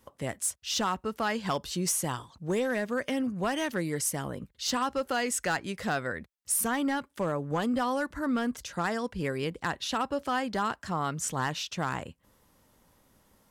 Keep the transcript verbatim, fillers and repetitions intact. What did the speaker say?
outfits. Shopify helps you sell. Wherever and whatever you're selling, Shopify's got you covered. Sign up for a one dollar per month trial period at shopify.com slash try.